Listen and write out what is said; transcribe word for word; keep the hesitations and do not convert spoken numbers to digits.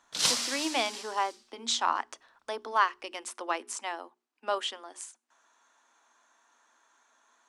The three men who had been shot lay black against the white snow, motionless.